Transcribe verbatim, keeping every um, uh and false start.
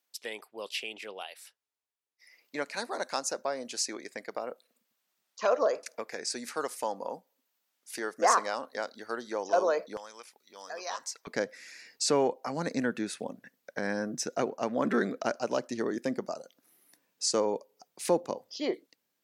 think will change your life? You know, can I run a concept by you and just see what you think about it? Totally. Okay, so you've heard of FOMO, fear of missing yeah. out. Yeah, you heard of YOLO. Totally. You only live. You only oh, live yeah. once. Okay, so I want to introduce one, and I, I'm wondering. I, I'd like to hear what you think about it. So FOPO. Cute.